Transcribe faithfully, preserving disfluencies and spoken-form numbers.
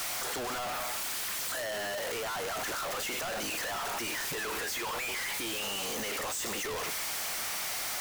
fortuna eh, e hai anche la capacità di crearti delle occasioni in, nei prossimi giorni.